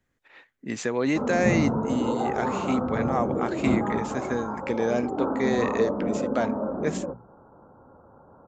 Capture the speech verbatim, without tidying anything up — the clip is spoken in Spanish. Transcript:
Y cebollita y, y ají, pues no, ají, que ese es el que le da el toque eh, principal. ¿Ves?